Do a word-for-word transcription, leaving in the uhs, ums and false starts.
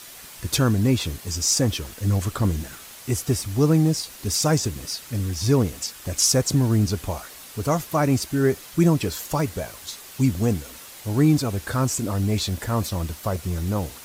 Determination is essential in overcoming them. It's this willingness, decisiveness, and resilience that sets Marines apart. With our fighting spirit, we don't just fight battles, we win them. Marines are the constant our nation counts on to fight the unknown.